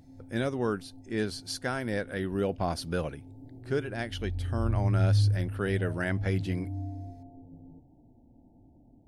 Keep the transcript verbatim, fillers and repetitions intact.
In other words, is Skynet a real possibility? Could it actually turn on us and create a rampaging